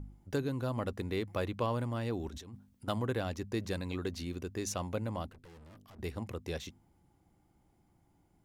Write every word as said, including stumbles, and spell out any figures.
സിദ്ധഗംഗാ മഠത്തിന്റെ പരിപാവനമായ ഊർജ്ജം നമ്മുടെ രാജ്യത്തെ ജനങ്ങളുടെ ജീവിതത്തെ സമ്പന്നമാക്കട്ടെയെന്ന് അദ്ദേഹം പ്രത്യാശിച്ചു.